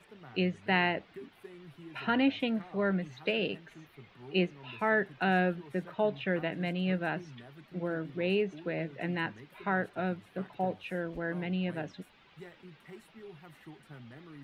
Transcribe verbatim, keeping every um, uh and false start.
is that punishing for mistakes is part of the culture that many of us were raised with, and that's part of the culture where many of us